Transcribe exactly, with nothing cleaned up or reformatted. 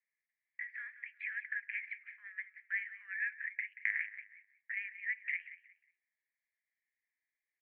The song featured a guest performance by horror country act Graveyard Train.